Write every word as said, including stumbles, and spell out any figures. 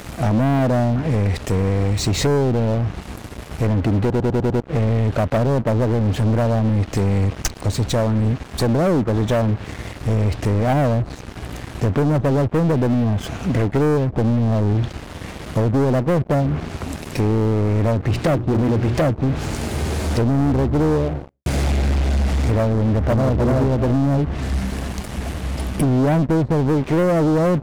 Amara, este, Cicero, eran Quintero, eh, Caparota, ya que sembraban, este, cosechaban, sembraban y cosechaban este, habas. Después más para allá al frente tenías Recreo, tenía el Cautivo de la Costa, que era el Pistaquio, Emilio Pistaquio, tenía un Recreo, que era donde paraba la terminal, y antes del Recreo había otro